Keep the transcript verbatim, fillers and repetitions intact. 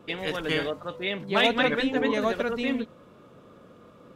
Es que... Llegó otro team. Llegó Mike, otro Mike, team, vente, llegó vente, otro team. team.